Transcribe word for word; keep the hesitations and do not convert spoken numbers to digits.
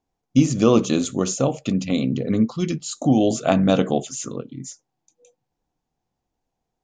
These villages were self-contained and included schools and medical facilities.